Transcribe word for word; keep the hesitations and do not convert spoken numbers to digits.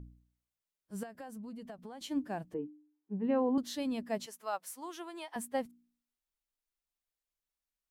Заказ будет оплачен картой. Для улучшения качества обслуживания оставьте